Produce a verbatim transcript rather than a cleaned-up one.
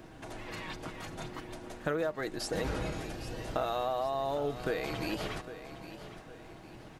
How do we operate this thing? Oh, baby.